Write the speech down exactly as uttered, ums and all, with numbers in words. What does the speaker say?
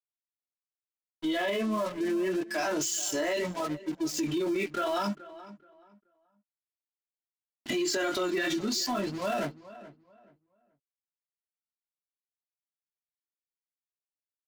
E aí, mano, beleza? Cara, sério, mano, tu conseguiu ir pra lá? Isso era a tua viagem dos sonhos, não era?